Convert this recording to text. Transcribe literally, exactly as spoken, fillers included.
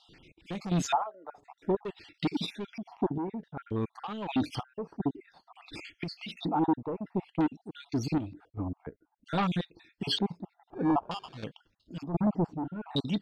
Ich will Ihnen sagen, dass die Quelle, die ich für mich gewählt habe, wahr und verlässlich ist und bis nicht in eine Denkrichtung oder Gesinnung führen will. Wahrheit ist schließlich immer Wahrheit. Also manches Mal ergibt